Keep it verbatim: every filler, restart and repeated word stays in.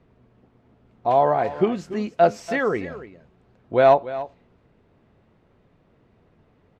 All right, who's the Assyrian? Well,